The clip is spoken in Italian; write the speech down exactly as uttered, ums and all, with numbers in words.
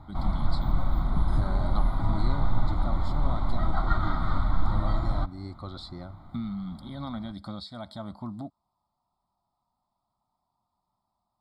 Che tu dici? Eh, no, io giocavo solo a chiave col buco, non ho idea di cosa sia. Mm, io non ho idea di cosa sia la chiave col buco.